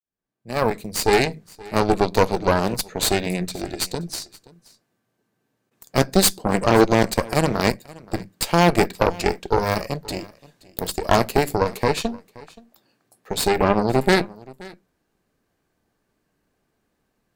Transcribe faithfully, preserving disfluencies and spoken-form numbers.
Now we can see our little dotted lines proceeding into the distance. At this point, I would like to animate the target object, or our empty. Press the R key for location. Proceed on a little bit.